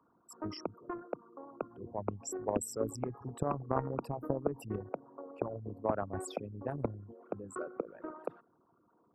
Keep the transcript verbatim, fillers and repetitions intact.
گوش میکنید. دوپامیکس بازسازی کوتاه و متفاوتیه که امیدوارم از شنیدن اون لذت ببرید.